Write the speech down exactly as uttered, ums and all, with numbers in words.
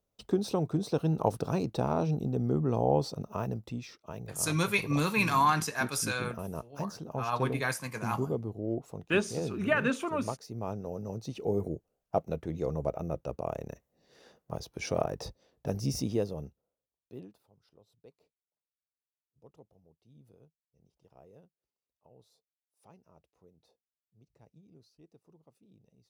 Die Künstler und Künstlerinnen auf drei Etagen in dem Möbelhaus an einem Tisch So eingerahmt und moving moving on to fotografiert, nutzen sie in episode einer four. Uh, what do you Einzelausstellung guys think of im that one? Bürgerbüro von This, yeah, Kriterien this one für was. maximal neunundneunzig Euro. Hab natürlich auch noch was anderes dabei, ne? Weiß Bescheid. Dann siehst du hier so ein Bild vom Schloss Beck. Bottroper Motive, nenne ich die Reihe, aus Fine Art Print mit K I illustrierte Fotografie. Ne? Ist